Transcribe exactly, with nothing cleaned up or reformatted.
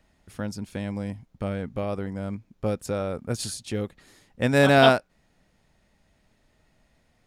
friends and family by bothering them, but uh, that's just a joke. And then uh,